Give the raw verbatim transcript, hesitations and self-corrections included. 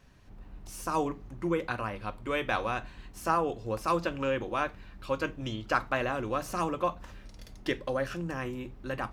เศร้าด้วยอะไรครับด้วยแบบว่าเศร้าโหเศร้าจังเลยบอกว่าเขาจะหนีจากไปแล้วหรือว่าเศร้าแล้วก็เก็บเอาไว้ข้างในระดับ